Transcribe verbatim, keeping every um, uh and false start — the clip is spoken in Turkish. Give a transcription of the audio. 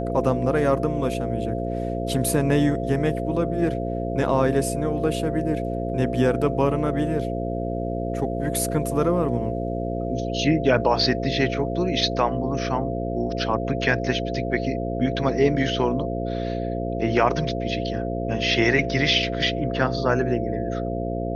adamlara yardım ulaşamayacak. Kimse ne yemek bulabilir, ne ailesine ulaşabilir, ne bir yerde barınabilir. Çok büyük sıkıntıları var bunun. Ki yani bahsettiği şey çok doğru. İstanbul'un şu an bu çarpık kentleşmesindeki büyük ihtimal en büyük sorunu e, yardım gitmeyecek ya. Yani şehre giriş çıkış imkansız hale bile gelebilir.